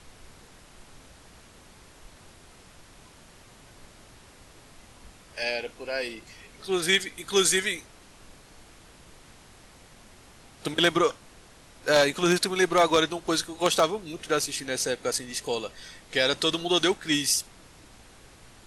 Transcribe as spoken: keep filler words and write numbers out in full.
Era por aí. Inclusive, inclusive, tu me lembrou, é, inclusive tu me lembrou agora de uma coisa que eu gostava muito de assistir nessa época assim de escola, que era Todo Mundo Odeia o Chris.